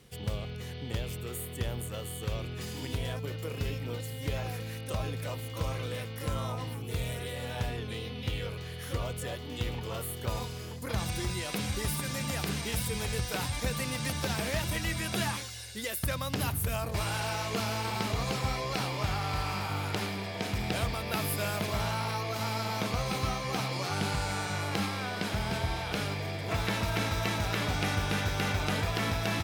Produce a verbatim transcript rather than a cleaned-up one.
Но между стен зазор, мне бы прыгнуть вверх, только в горле ком, в нереальный мир, хоть одним глазком. Правды нет, истины нет, истина не та. Это не беда, это не беда. Есть эманация ла-ла-ла-ла-ла-ла. Эманация ла-ла-ла-ла-ла-ла.